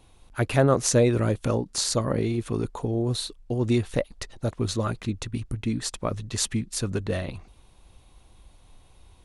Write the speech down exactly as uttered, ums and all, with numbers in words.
I cannot say that I felt sorry for the cause or the effect that was likely to be produced by the disputes of the day.